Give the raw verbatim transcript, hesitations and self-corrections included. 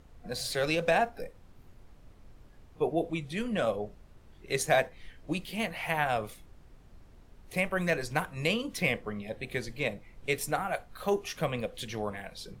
necessarily a bad thing. But what we do know is that we can't have tampering that is not name tampering yet, because again, it's not a coach coming up to Jordan Addison.